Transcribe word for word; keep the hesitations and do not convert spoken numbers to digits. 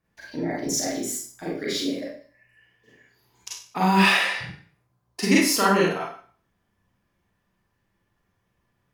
American Studies. I appreciate it. Uh, to get started,